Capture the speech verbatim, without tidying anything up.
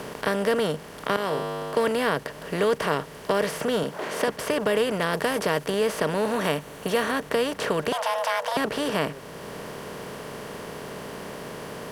अंगमी, आओ, कोन्याक, लोथा और स्मी सबसे बड़े नागा जातीय समूह हैं। यहाँ कई छोटी जनजातियाँ भी हैं।